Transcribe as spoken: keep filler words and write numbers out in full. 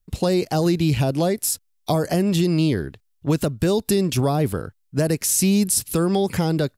play L E D headlights are engineered with a built-in driver that exceeds thermal conduct